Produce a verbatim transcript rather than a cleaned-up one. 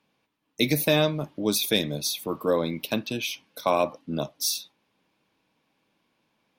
Igutham was famous for growing Kentish cob nuts.